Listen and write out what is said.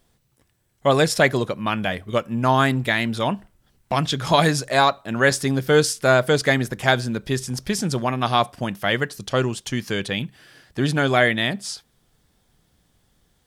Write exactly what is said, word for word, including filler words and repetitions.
All right, let's take a look at Monday. We've got nine games on. Bunch of guys out and resting. The first uh, first game is the Cavs and the Pistons. Pistons are one and a half point favourites. The total's two thirteen. There is no Larry Nance.